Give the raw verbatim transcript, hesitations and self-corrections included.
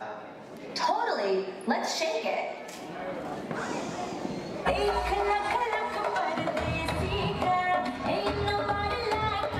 Totally. Let's shake it.